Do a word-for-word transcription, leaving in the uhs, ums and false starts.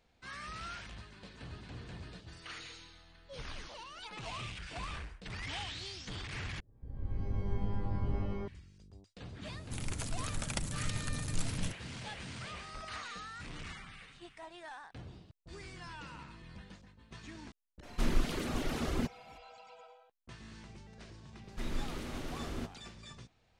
光が